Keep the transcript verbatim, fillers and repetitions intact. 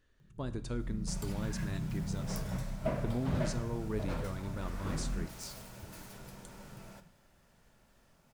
By the tokens the wise man gives us, the mourners are already going about my streets.